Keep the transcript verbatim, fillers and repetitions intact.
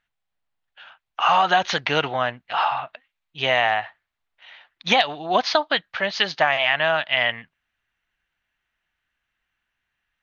Oh, that's a good one. Oh, yeah. Yeah, what's up with Princess Diana and